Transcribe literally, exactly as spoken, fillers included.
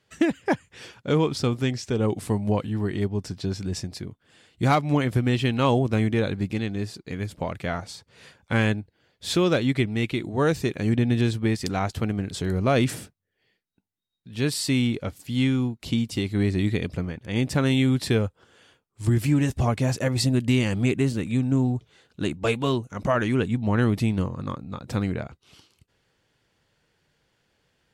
I hope something stood out from what you were able to just listen to. You have more information now than you did at the beginning of this, in this podcast. And so that you can make it worth it and you didn't just waste the last twenty minutes of your life, just see a few key takeaways that you can implement. I ain't telling you to review this podcast every single day and make this like you knew, like Bible and part of you, like you morning routine. No, I'm not, not telling you that.